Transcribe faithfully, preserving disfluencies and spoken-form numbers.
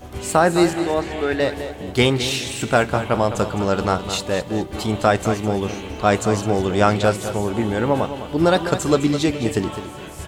Sideways Duos böyle genç süper kahraman takımlarına, işte bu Teen Titans mı olur, Titans mı olur, Young Justice mı olur bilmiyorum ama bunlara katılabilecek nitelikte